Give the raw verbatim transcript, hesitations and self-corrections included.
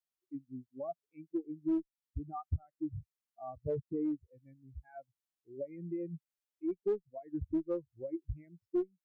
injuries. Left ankle injury, did not practice uh, both days. And then we have Landon Akers, wide receiver, right hamstring.